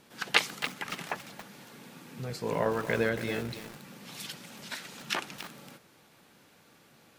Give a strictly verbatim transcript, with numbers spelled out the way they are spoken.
Nice little artwork right there at the end.